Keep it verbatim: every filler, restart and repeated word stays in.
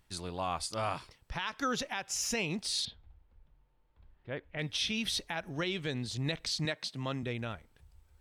easily lost. Ugh. Packers at Saints. Okay. And Chiefs at Ravens next next Monday night.